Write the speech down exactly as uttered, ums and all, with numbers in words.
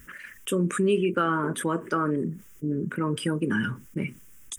좀 분위기가 좋았던 음, 그런 기억이 나요. 네.